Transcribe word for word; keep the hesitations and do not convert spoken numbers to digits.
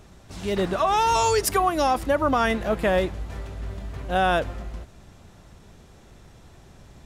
Get it. Oh, it's going off. Never mind. Okay. Uh...